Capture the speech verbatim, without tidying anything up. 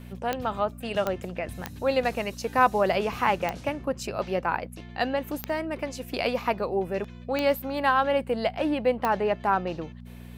مغطي لغاية الجزمة، واللي ما كانتش كعب ولا أي حاجة، كان كوتشي أبيض عادي. أما الفستان ما كانش فيه أي حاجة أوفر، وياسمين عملت اللي أي بنت عادية بتعمله،